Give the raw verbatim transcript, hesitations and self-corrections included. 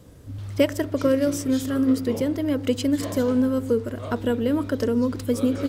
Ректор поговорил с иностранными студентами о причинах сделанного выбора, о проблемах, которые могут возникнуть